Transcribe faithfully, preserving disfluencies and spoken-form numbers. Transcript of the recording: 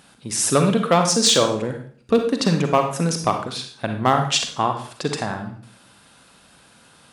He slung it across his shoulder, put the tinderbox in his pocket, and marched off to town.